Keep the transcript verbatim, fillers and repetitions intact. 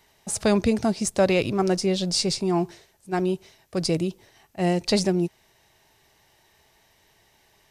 swoją piękną historię i mam nadzieję, że dzisiaj się nią z nami podzieli. Cześć Dominika.